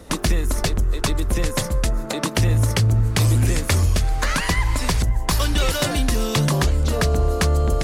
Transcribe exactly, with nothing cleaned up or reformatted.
It is, it, it, it is, it, it is, it, it is. Onjoro minjo,